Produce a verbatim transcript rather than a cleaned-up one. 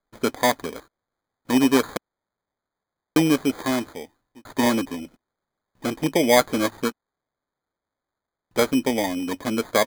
they're popular. Maybe they're doing this is harmful, it's damaging. When people watch an excerpt that doesn't belong, they tend to stop